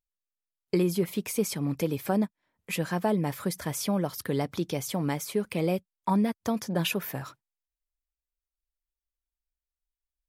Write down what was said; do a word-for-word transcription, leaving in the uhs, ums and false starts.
Les yeux fixés sur mon téléphone, je ravale ma frustration lorsque l'application m'assure qu'elle est en attente d'un chauffeur.